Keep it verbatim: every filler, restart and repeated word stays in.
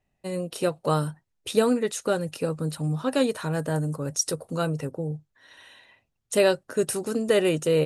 기업과 비영리를 추구하는 기업은 정말 확연히 다르다는 거에 진짜 공감이 되고, 제가 그 두 군데를 이제